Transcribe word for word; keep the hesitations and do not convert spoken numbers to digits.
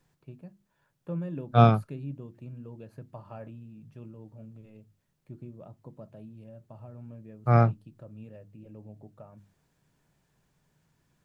ठीक है। तो मैं लोकल्स हाँ। के ही दो तीन लोग ऐसे पहाड़ी जो लोग होंगे, क्योंकि आपको पता ही है पहाड़ों में हाँ। व्यवसाय की कमी रहती है, लोगों को काम